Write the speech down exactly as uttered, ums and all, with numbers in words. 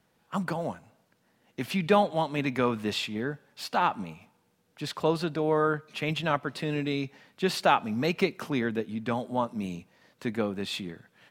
I'm going. If you don't want me to go this year, stop me. Just close the door, change an opportunity. Just stop me. Make it clear that you don't want me to go this year.